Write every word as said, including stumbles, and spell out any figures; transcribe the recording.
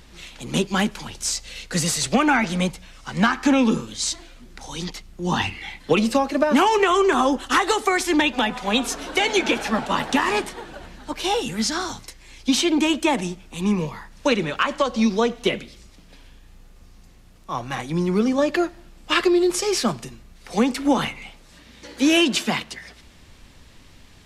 and make my points. Because this is one argument I'm not gonna lose. Point one. What are you talking about? No, no, no. I go first and make my points. Then you get to rebut. Got it? Okay, resolved. You shouldn't date Debbie anymore. Wait a minute. I thought that you liked Debbie. Oh, Matt, you mean you really like her? Well, how come you didn't say something? Point one. The age factor.